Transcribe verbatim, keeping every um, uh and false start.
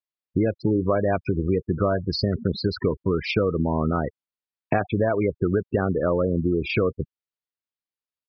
We have to leave right after because we have to drive to San Francisco for a show tomorrow night. After that, we have to rip down to L A and do a show at the